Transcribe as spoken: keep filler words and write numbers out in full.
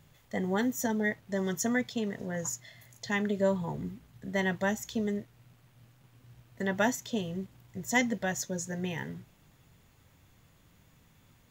Then one summer, then when summer came, it was time to go home. Then a bus came in. Then a bus came. Inside the bus was the man.